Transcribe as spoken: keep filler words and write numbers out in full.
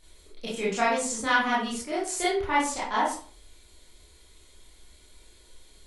If your druggist does not have these goods, send price to us